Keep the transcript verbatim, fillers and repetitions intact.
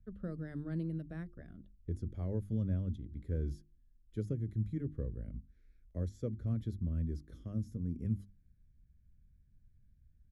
program running in the background. It's a powerful analogy because, just like a computer program, our subconscious mind is constantly influenced.